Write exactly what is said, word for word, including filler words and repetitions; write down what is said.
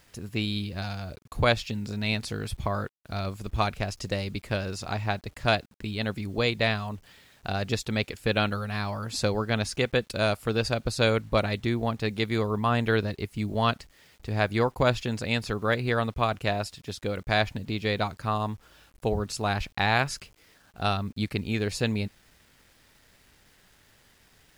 the uh, questions and answers part of the podcast today because I had to cut the interview way down uh, just to make it fit under an hour. So we're going to skip it uh, for this episode, but I do want to give you a reminder that if you want to have your questions answered right here on the podcast, just go to passionatedj.com forward slash ask. Um, you can either send me an